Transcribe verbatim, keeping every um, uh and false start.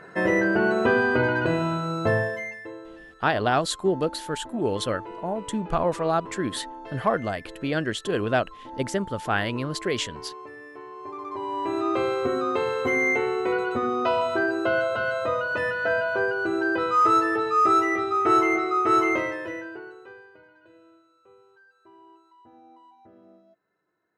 I allow school books for schools are all too powerful, obtruse, and hard-like to be understood without exemplifying illustrations.